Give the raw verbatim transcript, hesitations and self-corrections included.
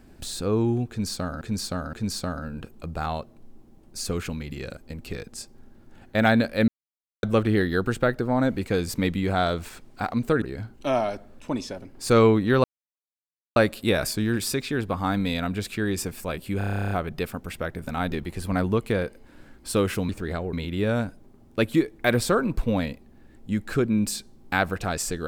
so concerned, concerned, concerned about social media and kids. And I and I'd love to hear your perspective on it, because maybe you have, I'm thirty. Uh, twenty-seven. So you're like, like, yeah, so you're six years behind me, and I'm just curious if like you have a different perspective than I do, because when I look at social media, like you, at a certain point, you couldn't advertise cigarettes